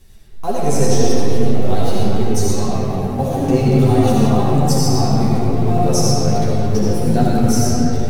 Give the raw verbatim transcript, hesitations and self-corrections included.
Alle gesellschaftlichen Bereiche im Blick zu haben, auch in dem Bereich vorhanden zu sagen, was vielleicht auch Kultur verlangt ist.